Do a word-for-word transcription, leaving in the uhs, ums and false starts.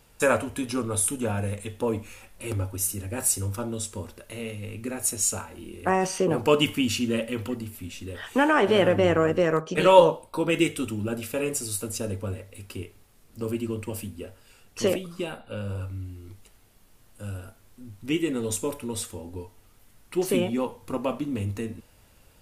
sarà tutto il giorno a studiare e poi, eh, ma questi ragazzi non fanno sport, eh, grazie assai, Eh sì, è un no. po' difficile, è un po' difficile. No, no, è vero, è vero, è Ehm, vero, ti Però, dico, come hai detto tu, la differenza sostanziale qual è? È che, lo vedi con tua figlia, tua sì, figlia ehm, eh, vede nello sport uno sfogo, tuo sì, figlio probabilmente